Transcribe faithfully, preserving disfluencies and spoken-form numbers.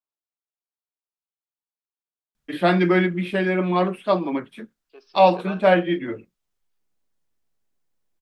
E sen de böyle bir şeylere maruz kalmamak için Kesinlikle altını ben tercih ediyorsun.